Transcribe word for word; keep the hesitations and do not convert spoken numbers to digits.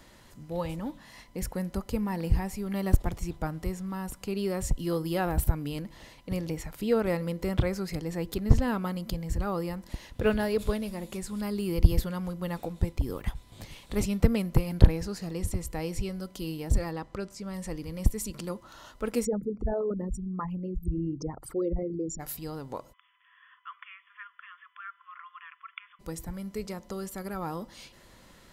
Bueno, les cuento que Maleja ha sido una de las participantes más queridas y odiadas también en el desafío. Realmente en redes sociales hay quienes la aman y quienes la odian, pero nadie puede negar que es una líder y es una muy buena competidora. Recientemente en redes sociales se está diciendo que ella será la próxima en salir en este ciclo porque se han filtrado unas imágenes de ella fuera del desafío de voz. Aunque esto es algo que no se puede corroborar porque supuestamente ya todo está grabado